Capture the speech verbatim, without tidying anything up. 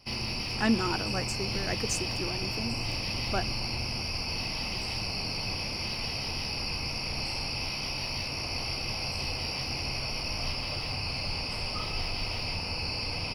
I'm not a light sleeper. I could sleep through anything, but